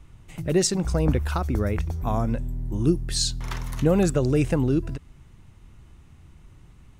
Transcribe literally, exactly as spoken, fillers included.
Edison claimed a copyright on loops. Known as the Latham loop,